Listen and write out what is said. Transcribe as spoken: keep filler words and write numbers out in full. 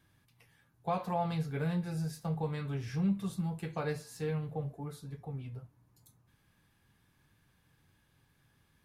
Quatro homens grandes estão comendo juntos no que parece ser um concurso de comida.